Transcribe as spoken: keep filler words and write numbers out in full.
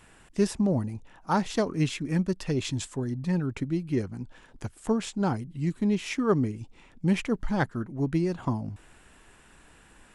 This morning I shall issue invitations for a dinner to be given. The first night you can assure me Mister Packard will be at home.